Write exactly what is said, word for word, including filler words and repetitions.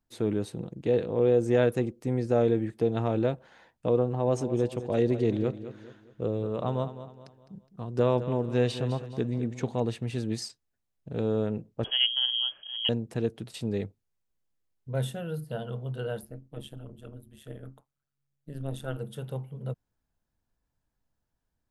söylüyorsun. Ge- oraya ziyarete gittiğimizde aile büyüklerine hala ya oranın havası bile çok ayrı geliyor. Ee, ama devamlı orada yaşamak dediğin gibi çok alışmışız biz. Ee, ben tereddüt içindeyim. Başarırız yani, umut edersek başaramayacağımız bir şey yok. Biz başardıkça toplumda